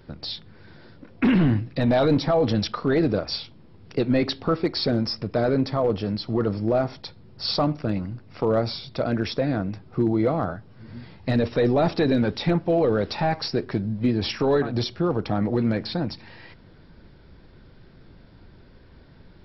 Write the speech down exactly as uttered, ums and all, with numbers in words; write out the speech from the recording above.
And that intelligence created us. It makes perfect sense that that intelligence would have left something for us to understand who we are. Mm-hmm. And if they left it in a temple or a text that could be destroyed and disappear over time, it wouldn't make sense.